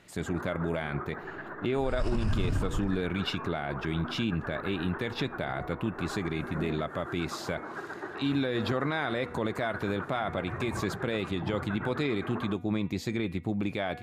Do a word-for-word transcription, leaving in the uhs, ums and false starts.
sul carburante. E ora un'inchiesta sul riciclaggio, incinta e intercettata tutti i segreti della papessa. Il giornale, ecco le carte del Papa, ricchezze, sprechi e giochi di potere, tutti i documenti segreti pubblicati